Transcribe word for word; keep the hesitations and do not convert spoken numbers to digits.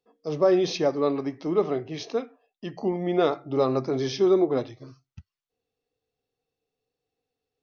es va iniciar durant la dictadura franquista i culminà durant la transició democràtica.